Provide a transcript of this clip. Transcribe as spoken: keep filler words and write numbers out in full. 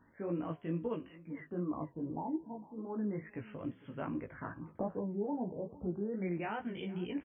Nationen aus dem Bund. Die Stimmen aus dem Land hat Simone Mischke für uns zusammengetragen. Dass Union und S P D Milliarden in die